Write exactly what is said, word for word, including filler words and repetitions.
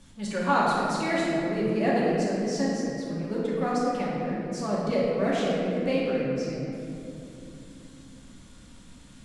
Mister Hobbs could scarcely believe the evidence of his senses when he looked across the counter and saw Dick rush in with the paper in his hand.